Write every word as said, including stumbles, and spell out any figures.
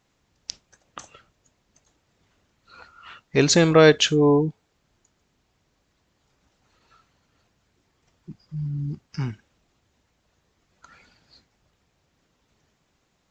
LCM రాయొచ్చు.